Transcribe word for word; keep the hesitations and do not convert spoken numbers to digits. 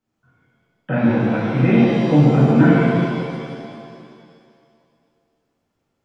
Tant compartiré com perdonar.